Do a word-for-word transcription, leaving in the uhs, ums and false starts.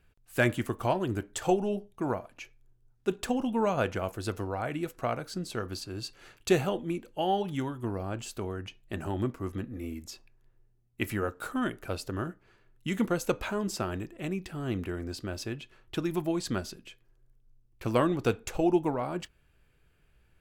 Thank you for calling the Total Garage. The Total Garage offers a variety of products and services to help meet all your garage storage and home improvement needs. If you're a current customer, you can press the pound sign at any time during this message to leave a voice message. To learn what the Total Garage